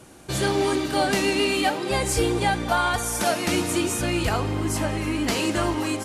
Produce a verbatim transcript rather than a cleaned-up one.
像玩具有一千一百歲，只需有趣你都會。